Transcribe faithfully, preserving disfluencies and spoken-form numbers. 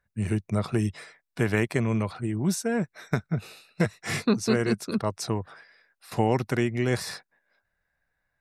mich heute noch ein bisschen bewegen und noch ein bisschen raus. Das wäre jetzt gerade so vordringlich.